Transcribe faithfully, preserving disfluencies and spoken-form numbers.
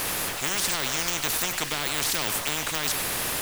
Here's how you need to think about yourself in Christ.